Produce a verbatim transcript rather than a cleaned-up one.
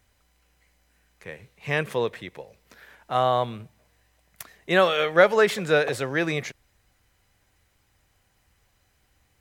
Okay, handful of people. Um, you know, Revelation is a, is a really interesting